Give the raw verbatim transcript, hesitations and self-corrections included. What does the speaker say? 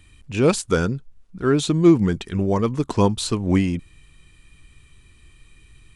Just then, there is a movement in one of the clumps of weed.